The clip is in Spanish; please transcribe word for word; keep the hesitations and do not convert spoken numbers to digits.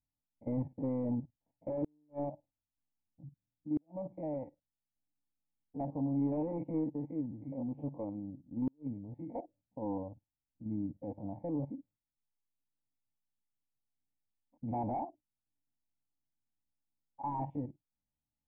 Este, el, eh, digamos que la comunidad L G B T se identifica mucho con mi y mi música, o mi personaje, algo así. Nada. Ah, sí.